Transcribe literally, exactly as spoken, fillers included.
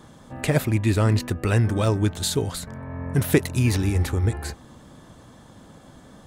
carefully designed to blend well with the sauce and fit easily into a mix.